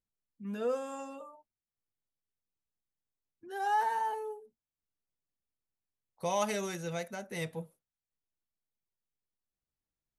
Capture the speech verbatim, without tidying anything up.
Não, não. Corre, Heloísa, vai que dá tempo.